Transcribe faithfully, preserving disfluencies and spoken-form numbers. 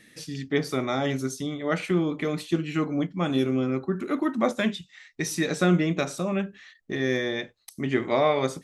de personagens, assim, eu acho que é um estilo de jogo muito maneiro, mano. Eu curto, eu curto bastante esse, essa ambientação, né? É, medieval, essa